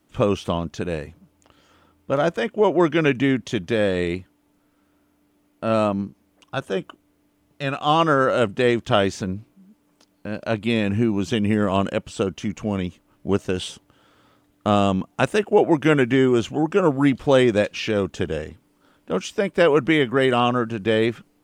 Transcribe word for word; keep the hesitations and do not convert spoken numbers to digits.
post on today. But I think what we're going to do today, um, I think in honor of Dave Tyson, uh, again, who was in here on episode two twenty with us, um, I think what we're going to do is we're going to replay that show today. Don't you think that would be a great honor to Dave?